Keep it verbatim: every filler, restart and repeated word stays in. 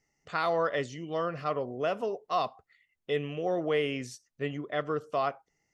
power as you learn how to level up in more ways than you ever thought